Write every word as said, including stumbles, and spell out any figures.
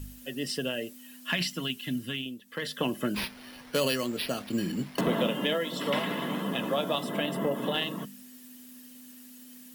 This at a hastily convened press conference earlier on this afternoon. We've got a very strong and robust transport plan.